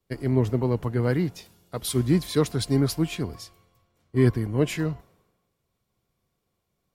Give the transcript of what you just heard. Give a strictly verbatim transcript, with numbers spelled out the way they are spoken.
Им нужно было поговорить, обсудить все, что с ними случилось. И этой ночью